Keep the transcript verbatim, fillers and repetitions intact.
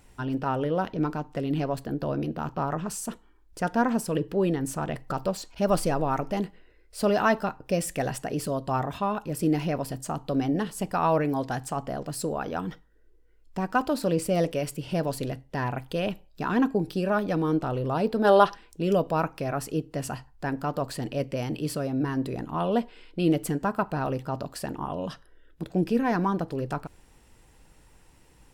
Mä olin tallilla ja mä kattelin hevosten toimintaa tarhassa. Siellä tarhassa oli puinen sadekatos hevosia varten. Se oli aika keskellä sitä isoa tarhaa ja sinne hevoset saattoi mennä sekä auringolta että sateelta suojaan. Tämä katos oli selkeästi hevosille tärkeä, ja aina kun Kira ja Manta oli laitumella, Lilo parkkeerasi itsensä tämän katoksen eteen isojen mäntyjen alle, niin että sen takapää oli katoksen alla. Mutta kun Kira ja Manta tuli takaisin,